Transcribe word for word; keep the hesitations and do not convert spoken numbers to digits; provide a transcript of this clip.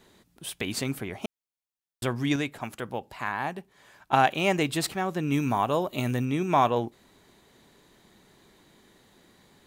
spacing for your hand. It's a really comfortable pad. Uh, and they just came out with a new model, and the new model